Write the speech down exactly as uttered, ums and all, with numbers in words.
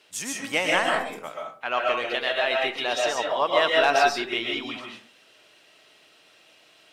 du bien-être. Alors que le Canada a été classé en première place des pays où il